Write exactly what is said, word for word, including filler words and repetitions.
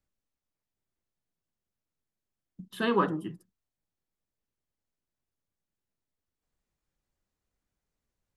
所以我就觉得。